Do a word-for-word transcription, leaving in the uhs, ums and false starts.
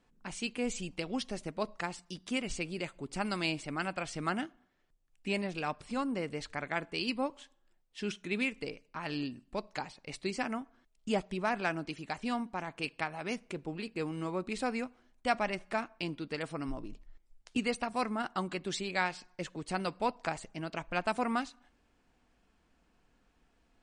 Así que si te gusta este podcast y quieres seguir escuchándome semana tras semana, tienes la opción de descargarte iVoox, suscribirte al podcast Estoy Sano y activar la notificación para que cada vez que publique un nuevo episodio te aparezca en tu teléfono móvil. Y de esta forma, aunque tú sigas escuchando podcasts en otras plataformas,